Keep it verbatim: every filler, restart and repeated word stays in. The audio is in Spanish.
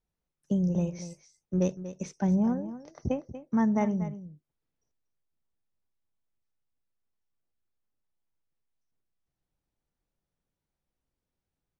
Inglés. B, español. C, mandarín.